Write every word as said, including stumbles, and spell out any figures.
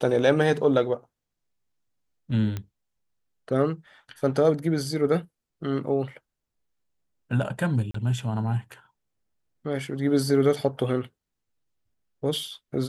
تانية، لا اما هي تقول لك بقى. امم تمام. فانت بقى بتجيب الزيرو ده. امم قول. لا كمل ماشي وانا معاك. ماشي، بتجيب الزيرو ده تحطه هنا. بص،